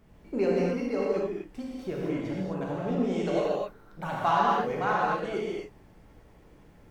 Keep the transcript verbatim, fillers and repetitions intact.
เดี๋ยวนิดนิดเดียวคือที่เขียบบุหรี่ชั้นบนนะครับมันไม่มีแต่ว่าดาดฟ้าสวยมากเลยพี่